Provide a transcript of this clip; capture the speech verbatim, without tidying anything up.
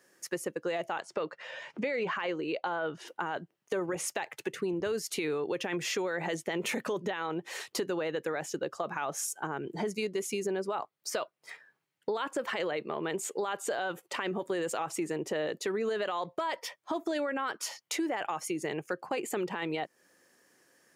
specifically, I thought spoke very highly of uh, the respect between those two, which I'm sure has then trickled down to the way that the rest of the clubhouse um, has viewed this season as well. So lots of highlight moments, lots of time, hopefully this offseason to, to relive it all. But hopefully we're not to that offseason for quite some time yet.